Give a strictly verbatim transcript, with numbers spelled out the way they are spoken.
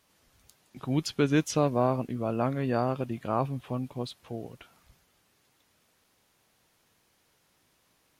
Gutsbesitzer waren über lange Jahre die Grafen von Kospoth.